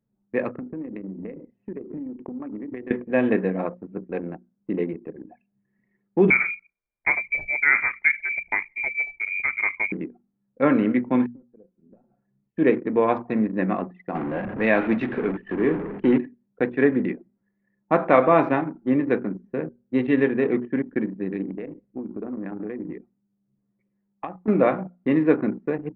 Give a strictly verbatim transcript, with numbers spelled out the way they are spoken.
ve akıntı nedeniyle sürekli yutkunma gibi belirtilerle de rahatsızlıklarını dile getirirler. Bu örneğin bir konuşma sırasında sürekli boğaz temizleme alışkanlığı veya gıcık öksürüğü keyif kaçırabiliyor. Hatta bazen geniz akıntısı geceleri de öksürük krizleriyle uykudan uyandırabiliyor. Aslında geniz akıntısı